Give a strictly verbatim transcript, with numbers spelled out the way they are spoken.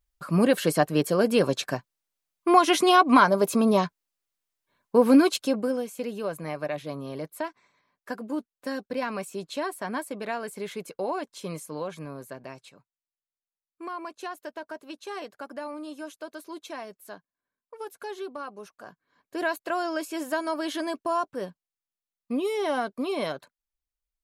Хмурившись, ответила девочка. «Можешь не обманывать меня». У внучки было серьезное выражение лица, как будто прямо сейчас она собиралась решить очень сложную задачу. «Мама часто так отвечает, когда у нее что-то случается. Вот скажи, бабушка, ты расстроилась из-за новой жены папы?» «Нет, нет».